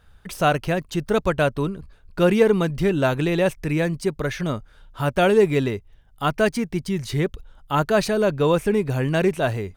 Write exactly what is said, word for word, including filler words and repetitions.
सारख्या चित्रपटातून करिअरमध्ये लागलेल्या स्त्रियांचे प्रश्न हाताळले गेले, आताची तिची झेप आकाशाला गवसणी घालणारीच आहे.